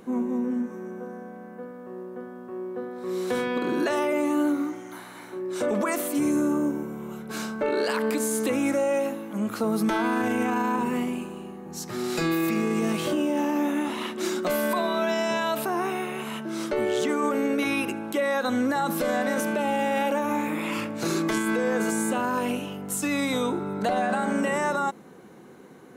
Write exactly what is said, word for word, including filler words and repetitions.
home, laying with you. Well, I could stay there and close my eyes, feel you here forever. You and me together, nothing is better. 'Cause there's a side to you that I never